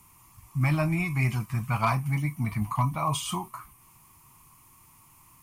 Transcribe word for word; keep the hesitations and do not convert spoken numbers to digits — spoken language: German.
Melanie wedelte bereitwillig mit dem Kontoauszug.